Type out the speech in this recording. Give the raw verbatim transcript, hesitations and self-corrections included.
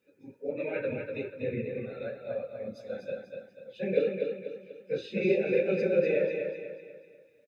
പൂർണ്ണമായിട്ടും നടത്തിയ രീതിയിലാണ് മനസ്സിലാക്കുന്നത്. പക്ഷെങ്കിൽ കൃഷി അഗ്രികൾച്ചർ ചെയ്യാൻ